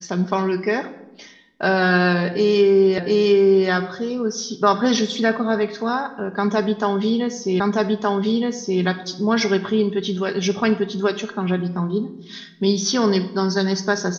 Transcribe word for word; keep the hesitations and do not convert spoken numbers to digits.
ça me fend le cœur. Euh, et, et après aussi, bon après je suis d'accord avec toi. Euh, quand t'habites en ville, c'est quand t'habites en ville, c'est la petite. Moi j'aurais pris une petite voiture. Je prends une petite voiture quand j'habite en ville, mais ici on est dans un espace assez